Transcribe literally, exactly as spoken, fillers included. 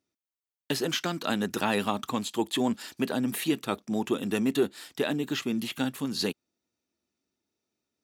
Es entstand eine Dreiradkonstruktion mit einem Viertaktmotor in der Mitte, der eine Geschwindigkeit von sechzig